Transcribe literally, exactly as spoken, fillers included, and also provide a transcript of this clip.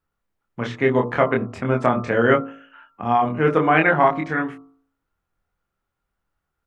Mushkegowuk Cup in Timmins, Ontario. Um, it was a minor hockey tournament